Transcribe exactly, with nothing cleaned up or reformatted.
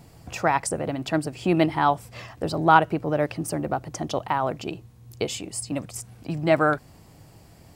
tracks of it. And in terms of human health, there's a lot of people that are concerned about potential allergy issues. You know, just, you've never